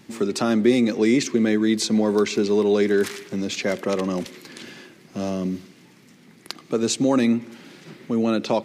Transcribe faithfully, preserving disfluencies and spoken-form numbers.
For the time being, at least, we may read some more verses a little later in this chapter. I don't know. Um, but this morning, we want to talk